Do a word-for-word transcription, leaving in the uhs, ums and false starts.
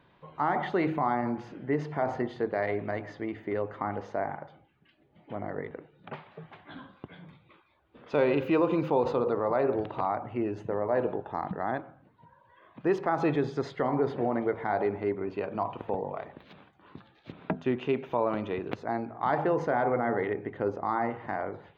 I actually find this passage today makes me feel kind of sad when I read it. So if you're looking for sort of the relatable part, here's the relatable part, right? This passage is the strongest warning we've had in Hebrews yet, not to fall away, to keep following Jesus. And I feel sad when I read it because I have